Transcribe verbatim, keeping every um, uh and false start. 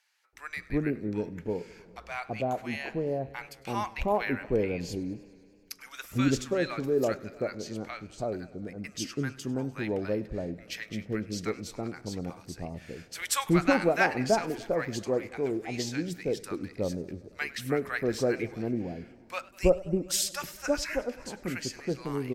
brilliantly, brilliantly written, written book about, about the queer, queer and partly, and partly queer, queer M Ps, who were the first, who were the first to realise the threat that the Nazis posed and, and the instrumental role they played in changing Britain's stance on the Nazi Party. So we talk so about, we talk about that, and that in itself is a great story, and the research that he's done is, makes for a great listen anyway. But the, but the stuff that has happened to Chris and his